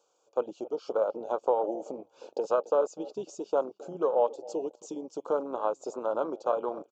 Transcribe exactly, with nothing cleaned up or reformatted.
körperliche Beschwerden hervorrufen. Deshalb sei es wichtig, sich an kühle Orte zurückziehen zu können, heißt es in einer Mitteilung.